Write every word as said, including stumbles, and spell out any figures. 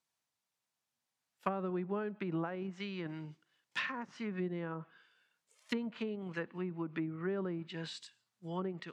Father, we won't be lazy and passive in our thinking that we would be really just wanting to